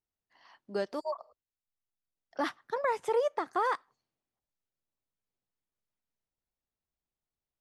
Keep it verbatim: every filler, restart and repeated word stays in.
Gue tuh, lah kan pernah cerita, Kak.